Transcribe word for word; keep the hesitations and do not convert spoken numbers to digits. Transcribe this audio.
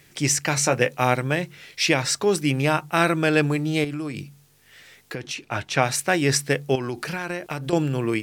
închis casa de arme și a scos din ea armele mâniei lui, căci aceasta este o lucrare a Domnului